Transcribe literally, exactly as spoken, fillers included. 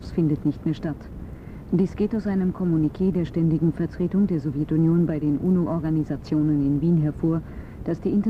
findet nicht mehr statt. Dies geht aus einem Kommuniqué der Ständigen Vertretung der Sowjetunion bei den UNO-Organisationen in Wien hervor, das die Inter